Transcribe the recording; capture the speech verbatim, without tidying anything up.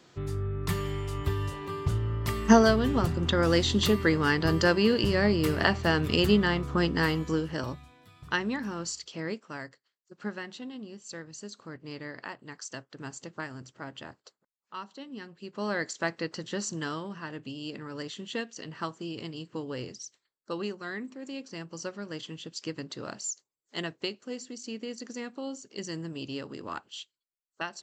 Hello and welcome to Relationship Rewind on W E R U F M eighty-nine point nine Blue Hill. I'm your host, Carrie Clark, the Prevention and Youth Services Coordinator at Next Step Domestic Violence Project. Often young people are expected to just know how to be in relationships in healthy and equal ways, but we learn through the examples of relationships given to us. And a big place we see these examples is in the media we watch. That's